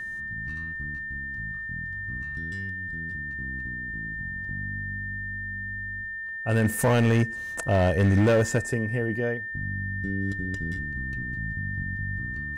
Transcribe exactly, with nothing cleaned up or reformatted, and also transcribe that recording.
And then finally, uh, in the lower setting, here we go.